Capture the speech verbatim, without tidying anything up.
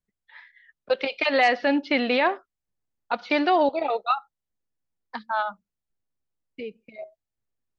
तो ठीक है, लहसुन छील लिया। अब छील दो, हो गया होगा। हाँ। ठीक है।